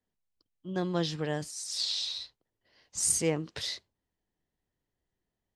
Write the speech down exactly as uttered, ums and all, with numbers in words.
Nos meus braços. Sempre.